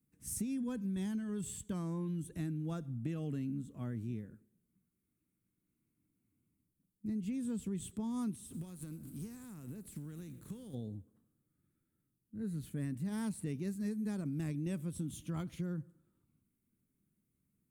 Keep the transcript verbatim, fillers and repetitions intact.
See what manner of stones and what buildings are here. And Jesus' response wasn't, yeah, that's really cool. This is fantastic. Isn't, isn't that a magnificent structure?